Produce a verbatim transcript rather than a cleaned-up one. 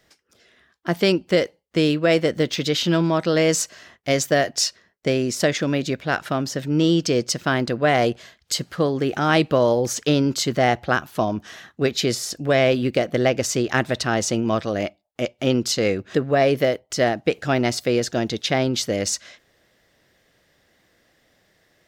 I think that the way that the traditional model is, is that the social media platforms have needed to find a way to pull the eyeballs into their platform, which is where you get the legacy advertising model it, it, into. The way that uh, Bitcoin S V is going to change this